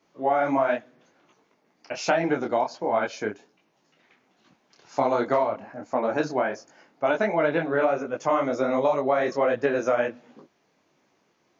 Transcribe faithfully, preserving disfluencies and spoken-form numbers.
why am I ashamed of the gospel? I should follow God and follow his ways. But I think what I didn't realize at the time is in a lot of ways what I did is I